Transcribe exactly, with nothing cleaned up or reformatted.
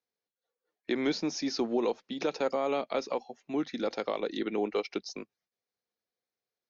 Wir müssen sie sowohl auf bilateraler als auch auf multilateraler Ebene unterstützen.